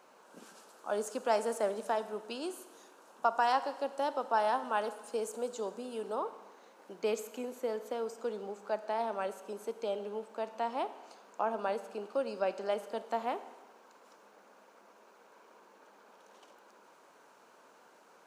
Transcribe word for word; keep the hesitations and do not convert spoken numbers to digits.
और इसकी प्राइस है सेवेंटी फाइव रुपीज़। पपाया क्या करता है, पपाया हमारे फेस में जो भी you know dead skin cells है उसको रिमूव करता है, हमारी स्किन से टैन रिमूव करता है और हमारी स्किन को रिवाइटलाइज करता है।